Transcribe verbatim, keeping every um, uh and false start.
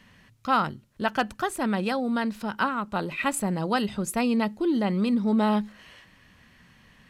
قال: لقد قسم يوما فأعطى الحسن والحسين كلا منهما